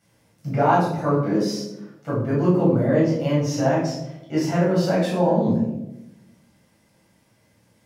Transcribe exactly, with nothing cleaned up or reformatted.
God's purpose for biblical marriage and sex is heterosexual only.